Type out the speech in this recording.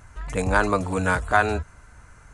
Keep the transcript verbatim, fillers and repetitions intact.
dengan menggunakan